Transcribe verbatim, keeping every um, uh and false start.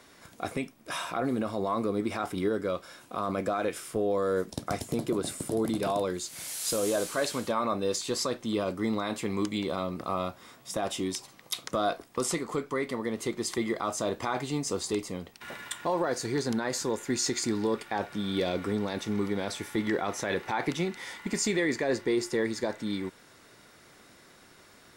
I think, I don't even know how long ago, maybe half a year ago, um, I got it for, I think it was forty dollars. So yeah, the price went down on this, just like the uh, Green Lantern movie um, uh, statues. But let's take a quick break and we're going to take this figure outside of packaging, so stay tuned. Alright, so here's a nice little three sixty look at the uh, Green Lantern Movie Master figure outside of packaging. You can see there he's got his base there, he's got the